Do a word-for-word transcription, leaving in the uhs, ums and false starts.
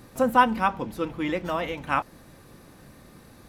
สั้นๆครับผมชวนคุยเล็กน้อยเองครับ